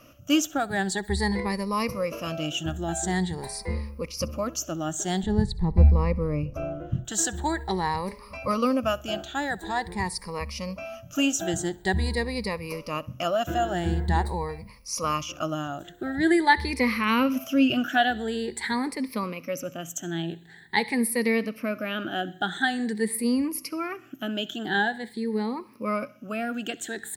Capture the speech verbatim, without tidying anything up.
These programs are presented by the Library Foundation of Los Angeles, which supports the Los Angeles Public Library. To support Aloud or learn about the entire podcast collection, please visit w w w dot l f l a dot org slash aloud. We're really lucky to have three incredibly talented filmmakers with us tonight. I consider the program a behind-the-scenes tour, a making of, if you will, where, where we get to explore